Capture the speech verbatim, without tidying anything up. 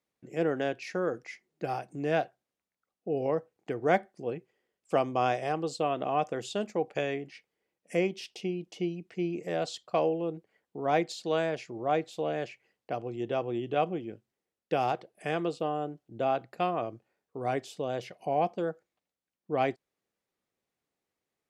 internet church dot net or directly from my Amazon Author Central page, H T T P S colon right slash right slash www dot amazon dot com right slash author right